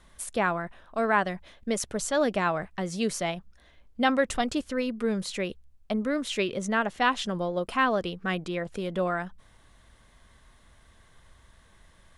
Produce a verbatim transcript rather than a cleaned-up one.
Gower, or rather, Miss Priscilla Gower, as you say. Number twenty-three Broome Street. And Broome Street is not a fashionable locality, my dear Theodora.